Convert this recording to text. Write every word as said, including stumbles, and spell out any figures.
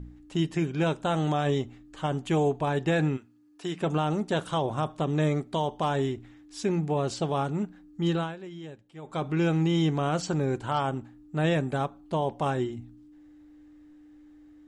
ที่ถูกเลือกตั้งใหม่ท่านโจไบเดนที่กำลังจะเข้ารับตำแหน่งต่อไปซึ่งบอร์ดสวรรค์มีรายละเอียดเกี่ยวกับเรื่องนี้มาเสนอทานในอันดับต่อไป